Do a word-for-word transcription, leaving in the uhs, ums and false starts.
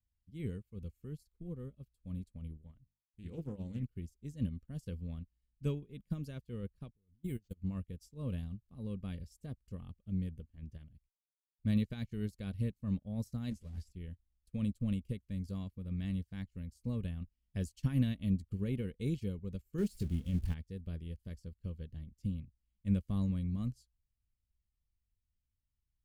year for the first quarter of twenty twenty-one. The overall increase is an impressive one, though it comes after a couple of years of market slowdown, followed by a step drop amid the pandemic. Manufacturers got hit from all sides last year. twenty twenty kicked things off with a manufacturing slowdown, as China and Greater Asia were the first to be impacted by the effects of covid nineteen. In the following months,